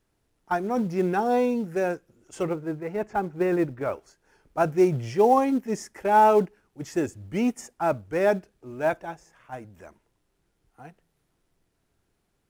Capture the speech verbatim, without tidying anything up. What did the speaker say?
I'm not denying the sort of that they had some valid goals, but they joined this crowd which says, beets are bad, let us hide them. Right?